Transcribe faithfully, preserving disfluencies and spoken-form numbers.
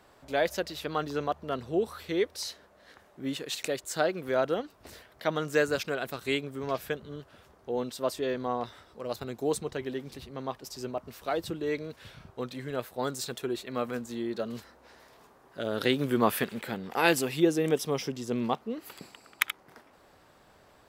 Gleichzeitig, wenn man diese Matten dann hochhebt, wie ich euch gleich zeigen werde, kann man sehr, sehr schnell einfach Regenwürmer finden. Und was wir immer, oder was meine Großmutter gelegentlich immer macht, ist diese Matten freizulegen. Und die Hühner freuen sich natürlich immer, wenn sie dann äh, Regenwürmer finden können. Also hier sehen wir zum Beispiel diese Matten.